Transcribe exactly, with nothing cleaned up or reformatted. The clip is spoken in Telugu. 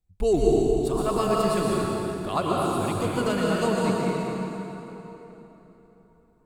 పో, చాలా బాగా చేశావు. కారు సరికొత్త దానిలాగా ఉంది.